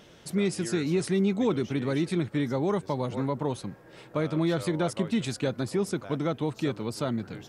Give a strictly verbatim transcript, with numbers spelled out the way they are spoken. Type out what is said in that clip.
Месяцы, если не годы предварительных переговоров по важным вопросам. Поэтому я всегда скептически относился к подготовке этого саммита.